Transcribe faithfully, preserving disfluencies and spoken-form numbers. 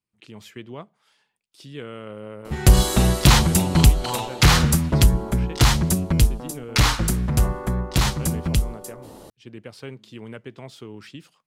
client suédois qui euh, s'est dit, euh, je vais former en interne. J'ai des personnes qui ont une appétence aux chiffres,